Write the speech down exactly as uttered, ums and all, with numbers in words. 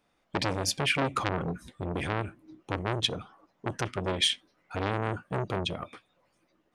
It is especially common in Bihar, Purvanchal, Uttar Pradesh, Haryana and Punjab.